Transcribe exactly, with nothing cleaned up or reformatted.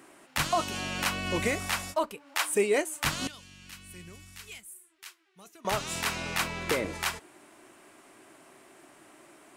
Okay. Okay? Okay. Say yes. No. Say no. Yes. Master marks. ten.